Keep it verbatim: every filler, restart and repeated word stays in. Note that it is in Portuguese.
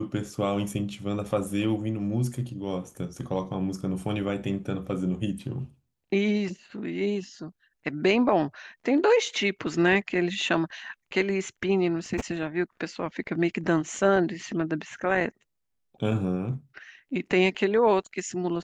o pessoal incentivando a fazer ouvindo música que gosta. Você coloca uma música no fone e vai tentando fazer no ritmo. Isso, isso. É bem bom. Tem dois tipos, né, que eles chamam. Aquele spinning, não sei se você já viu, que o pessoal fica meio que dançando em cima da bicicleta. Aham. E tem aquele outro que simula